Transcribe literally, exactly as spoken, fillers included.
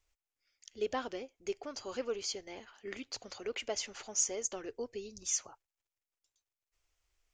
Les Barbets, des contre-révolutionnaires, luttent contre l'occupation française dans le haut pays niçois.